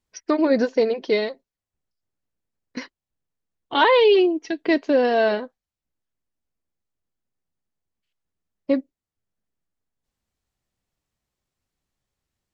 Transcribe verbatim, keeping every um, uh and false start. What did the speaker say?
Su muydu seninki? Ay çok kötü. Hep